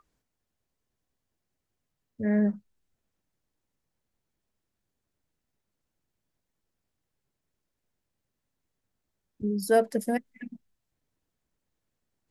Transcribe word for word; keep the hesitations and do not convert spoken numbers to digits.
مم. بالظبط فهمت.